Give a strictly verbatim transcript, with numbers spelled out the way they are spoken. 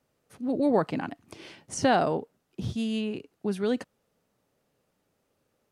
we're working on it. So he was really